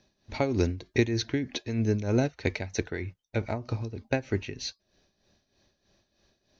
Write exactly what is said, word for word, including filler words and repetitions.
Poland, it is grouped in the Nalewka category of alcoholic beverages.